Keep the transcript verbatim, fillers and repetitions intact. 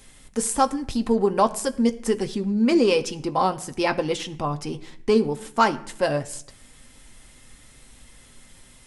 The Southern people will not submit to the humiliating demands of the Abolition Party. They will fight first.